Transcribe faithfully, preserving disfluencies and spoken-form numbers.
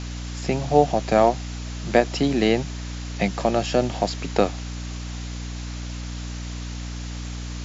Sing Hoe Hotel, Beatty Lane and Connexion Hospital.